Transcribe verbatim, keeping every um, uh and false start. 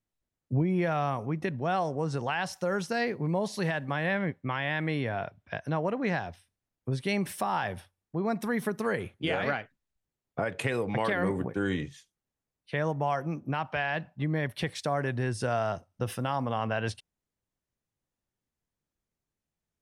we uh, we did well. What was it last Thursday? We mostly had Miami. Miami. Uh, no, what did we have? It was game five. We went three for three. Yeah, right. right. I had Caleb Martin over wait. threes. Caleb Martin, not bad. You may have kickstarted his uh, the phenomenon that is